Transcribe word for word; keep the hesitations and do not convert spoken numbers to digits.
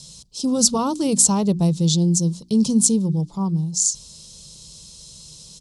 He was wildly excited by visions of inconceivable promise.